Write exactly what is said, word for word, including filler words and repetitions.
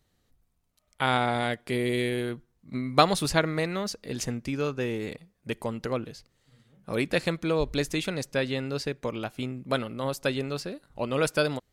a que vamos a usar menos el sentido de, de controles. Uh-huh. Ahorita, ejemplo, PlayStation está yéndose por la fin... Bueno, no está yéndose, o no lo está demostrando.